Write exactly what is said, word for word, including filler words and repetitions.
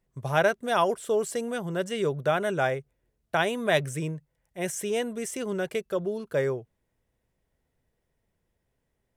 भारत में आउटसोर्सिंग में हुन जे योगदान लाइ टाइम मैग़ज़ीन ऐं सी एन बी सी हुन खे क़बूलु कयो।